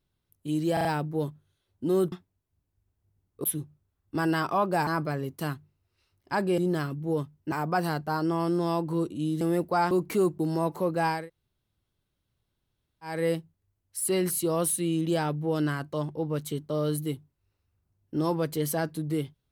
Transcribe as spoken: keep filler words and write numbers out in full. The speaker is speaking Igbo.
iri abụọ n'otu mana ọ ga n'abalị taa. A ga-eri na abụọ na-agbadata n'ọnụọgụ iri nwekwa oke okpomọkụ ga-arị Celsius iri abụọ na atọ ụbọchị Tọzdee. N'ụbọchị Satọdee